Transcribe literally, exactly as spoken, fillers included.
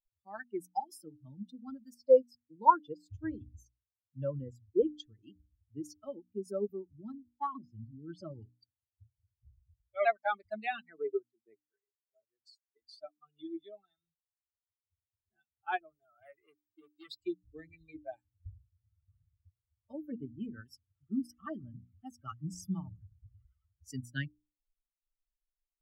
The park is also home to one of the state's largest trees. Known as Big Tree, this oak is over one thousand years old. So every time we come down here, we go to Big Tree. But it's, it's something unusual, and I don't know. It, it just keeps bringing me back. Over the years, Goose Island has gotten smaller. Since nineteen